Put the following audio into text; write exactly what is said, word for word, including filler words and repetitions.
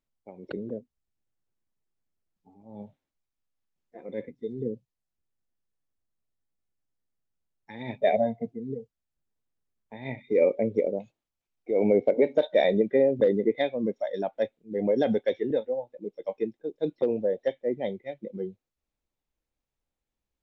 Phòng tránh được. À, tạo ra cái chiến lược. À, tạo ra cái chiến lược. À, hiểu, anh hiểu rồi. Kiểu mình phải biết tất cả những cái về những cái khác, còn mình phải lập ra mình mới làm được cái chiến lược đúng không? Tại mình phải có kiến thức thức chung về các cái ngành khác để mình